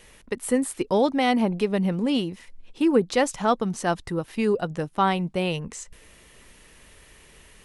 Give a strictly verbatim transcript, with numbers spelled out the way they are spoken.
But since the old man had given him leave, he would just help himself to a few of the fine things.